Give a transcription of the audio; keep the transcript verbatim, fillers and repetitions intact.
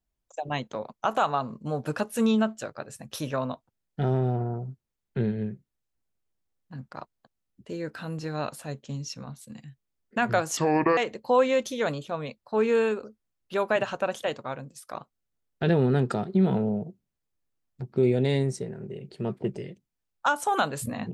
じゃないと。あとはまあ、もう部活になっちゃうからですね、企業の。ああ、うんうん。なんか、っていう感じは最近しますね。なんか、それ、こういう企業に興味、こういう業界で働きたいとかあるんですか？あ、でもなんか今も僕よねん生なんで決まってて。あ、そうなんですね。